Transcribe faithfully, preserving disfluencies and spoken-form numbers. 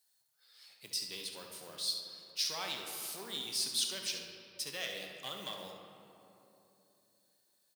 in today's workforce. Try your free subscription today at unmuddle